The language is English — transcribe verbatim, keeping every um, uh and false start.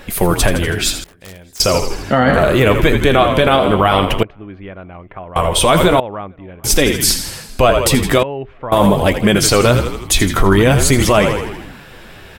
for ten years. So, all right. uh, you know, been, been, out, been out and around, went to Louisiana, now in Colorado. So I've been all around the United States. But to go from, like, Minnesota to Korea seems like